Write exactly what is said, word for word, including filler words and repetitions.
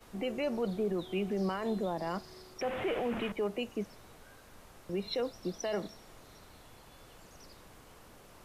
दिव्य बुद्धि रूपी विमान द्वारा सबसे ऊंची चोटी की विश्व की सर्व